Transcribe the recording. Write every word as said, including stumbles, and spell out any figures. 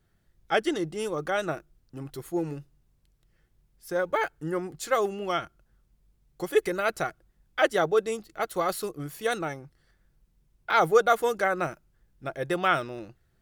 agye ne din wɔ Ghana nnwomtofoɔ mu. Sɛ ɛba nnwomkyerɛw mu a, Kofi Kenyatta agye abɔden atoa so mfe anan a Vodafone Ghana na ɛde maa no.